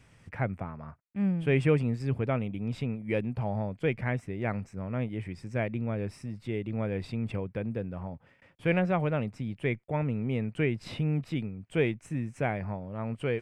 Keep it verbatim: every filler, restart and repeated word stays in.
看法嘛。嗯，所以修行是回到你灵性源头吼最开始的样子哦，那也许是在另外的世界、另外的星球等等的吼，所以那是要回到你自己最光明面、最清净、最自在吼，然后最